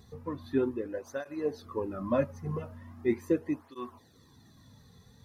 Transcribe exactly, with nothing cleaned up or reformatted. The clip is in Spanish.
proporción de las áreas con la máxima exactitud.